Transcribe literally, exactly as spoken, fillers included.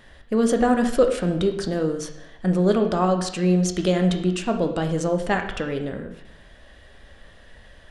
It was about a foot from Duke's nose, and the little dog's dreams began to be troubled by his olfactory nerve.